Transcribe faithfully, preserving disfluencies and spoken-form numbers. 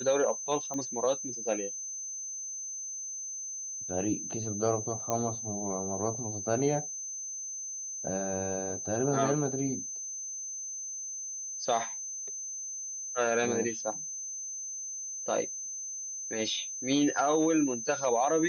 دوري الأبطال خمس مرات متتالية. فريق كسب دوري الأبطال خمس مر- مرات متتالية. آه تقريبا ريال اه مدريد. صح. آه، ريال مدريد ماشي. صح. طيب ماشي، مين أول منتخب عربي